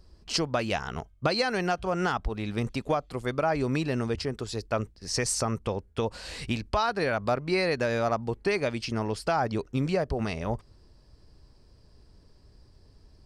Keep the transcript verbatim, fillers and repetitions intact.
Baiano. Baiano è nato a Napoli il ventiquattro febbraio millenovecentosessantotto. Il padre era barbiere ed aveva la bottega vicino allo stadio, in via Epomeo.